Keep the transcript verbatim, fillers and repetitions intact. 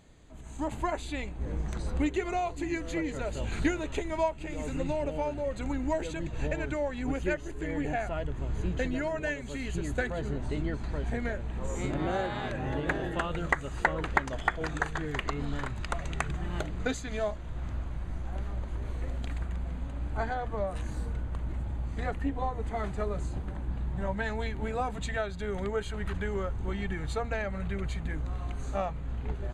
refreshing. We give it all to you, Jesus. You're the King of all kings and the Lord of all lords, and we worship and adore you with everything we have. In your name, Jesus. Thank you. In your presence. Amen. Amen. In the name of the Father, the Son, and the Holy Spirit. Amen. Listen, y'all. I have uh, we have people all the time tell us, you know, man, we, we love what you guys do, and we wish that we could do what, what you do. Someday I'm going to do what you do. Um,